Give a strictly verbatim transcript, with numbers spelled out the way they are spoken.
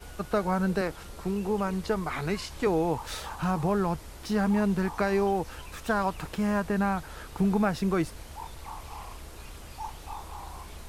썼다고 하는데 궁금한 점 많으시죠? 아, 뭘 어찌 하면 될까요? 투자 어떻게 해야 되나 궁금하신 거 있,